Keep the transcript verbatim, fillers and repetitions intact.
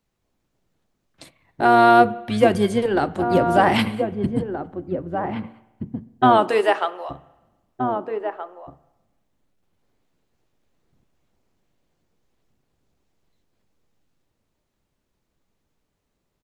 呃，比较接近了，不也不在。呃，比较接近了，不也不在。啊，对，在韩国。啊，对，在韩国。